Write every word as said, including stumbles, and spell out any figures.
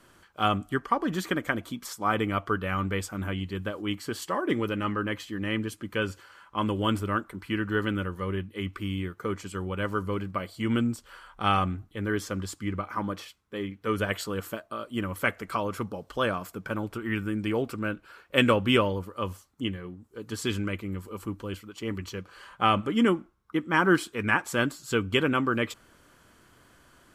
Um, you're probably just going to kind of keep sliding up or down based on how you did that week. So starting with a number next to your name, just because on the ones that aren't computer driven, that are voted A P or coaches or whatever, voted by humans. Um, and there is some dispute about how much they, those actually affect, uh, you know, affect the college football playoff, the penalty, the, the ultimate end all be all of, of, you know, decision-making of, of who plays for the championship. Um, but, you know, it matters in that sense. So get a number next